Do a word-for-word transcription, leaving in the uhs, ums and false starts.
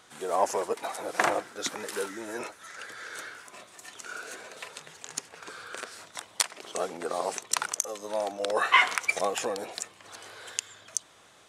get off of it. That's how I disconnect that again. So I can get off of the lawnmower while it's running.